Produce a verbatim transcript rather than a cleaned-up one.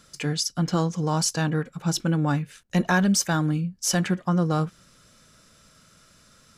until the lost standard of husband and wife, and Adam's family centered on the love